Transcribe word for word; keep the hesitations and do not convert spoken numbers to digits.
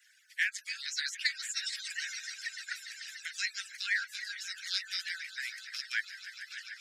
It's Bowser's Castle. It's like the fire fires and light on everything.